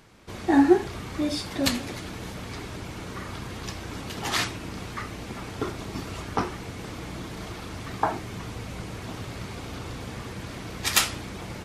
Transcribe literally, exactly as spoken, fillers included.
Aha, ಎಷ್ಟು